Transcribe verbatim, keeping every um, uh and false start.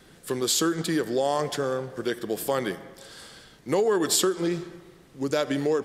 from the certainty of long-term predictable funding. Nowhere would certainly would that be more